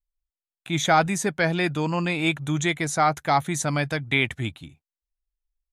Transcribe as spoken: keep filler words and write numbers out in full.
कि शादी से पहले दोनों ने एक दूजे के साथ काफी समय तक डेट भी की।